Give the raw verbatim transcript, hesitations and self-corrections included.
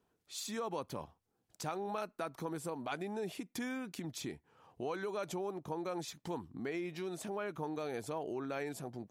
씨어버터, 장맛닷컴에서 맛있는 히트 김치, 원료가 좋은 건강식품 메이준 생활건강에서 온라인 상품권,